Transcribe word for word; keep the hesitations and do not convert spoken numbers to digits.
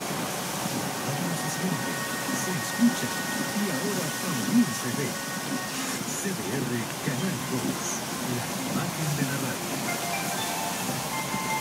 Se escucha y ahora también se ve. C D R Canal dos, la imagen de la radio.